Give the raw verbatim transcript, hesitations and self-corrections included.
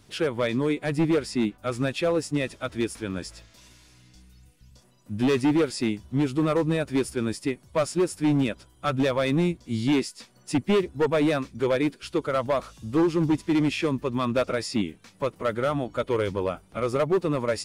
Ш войной, а диверсией означало снять ответственность. Для диверсии международной ответственности последствий нет, а для войны есть. Теперь Бабаян говорит, что Карабах должен быть перемещен под мандат России, под программу, которая была разработана в России.